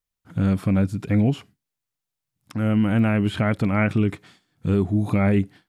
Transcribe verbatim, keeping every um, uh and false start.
uh, vanuit het Engels. Um, en hij beschrijft dan eigenlijk uh, hoe hij